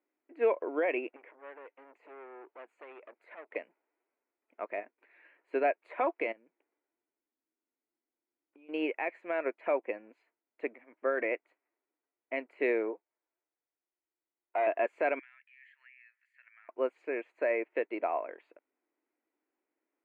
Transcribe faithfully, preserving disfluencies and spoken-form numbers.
do it ready and convert it into, let's say, a token. Okay, so that token, you need X amount of tokens to convert it into a, a set amount, usually a set amount, let's just say fifty dollars.